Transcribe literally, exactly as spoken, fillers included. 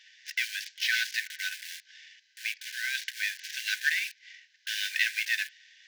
It was just incredible. We cruised with Celebrity, um, and we did a